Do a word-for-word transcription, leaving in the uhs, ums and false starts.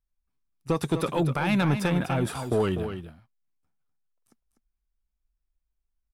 dat ik het er ook bijna meteen uitgooide.